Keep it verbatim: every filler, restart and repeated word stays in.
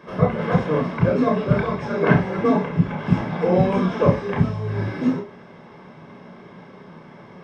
So, jetzt noch, jetzt noch, jetzt noch. Und stopp.